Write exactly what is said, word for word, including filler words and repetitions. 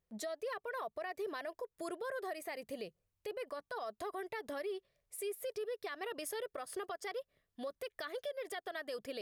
ଯଦି ଆପଣ ଅପରାଧୀମାନଙ୍କୁ ପୂର୍ବରୁ ଧରି ସାରିଥିଲେ, ତେବେ ଗତ ଅଧଘଣ୍ଟା ଧରି ସିସିଟିଭି କ୍ୟାମେରା ବିଷୟରେ ପ୍ରଶ୍ନ ପଚାରି ମୋତେ କାହିଁକି ନିର୍ଯ୍ୟାତନା ଦେଉଥିଲେ?